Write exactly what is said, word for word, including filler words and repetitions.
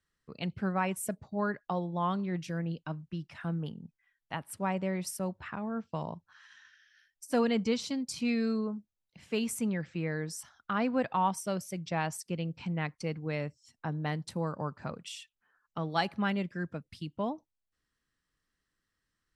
and provide support along your journey of becoming. That's why they're so powerful. So in addition to facing your fears, I would also suggest getting connected with a mentor or coach, a like-minded group of people